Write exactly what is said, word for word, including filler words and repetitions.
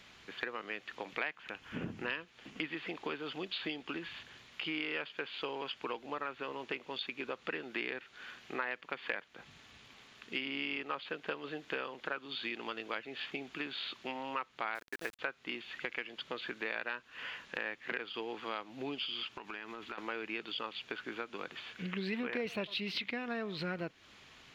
extremamente complexa, né? Existem coisas muito simples que as pessoas, por alguma razão, não têm conseguido aprender na época certa. E nós tentamos, então, traduzir numa linguagem simples uma parte da estatística que a gente considera é, que resolva muitos dos problemas da maioria dos nossos pesquisadores. Inclusive, Foi porque a estatística ela é usada